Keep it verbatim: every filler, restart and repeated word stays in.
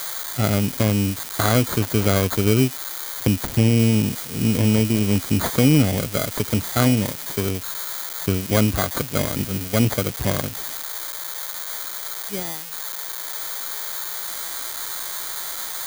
Um, and Alex's desire to really contain and maybe even constrain all of that, to confine it to, to one patch of land and one set of plants. Yeah.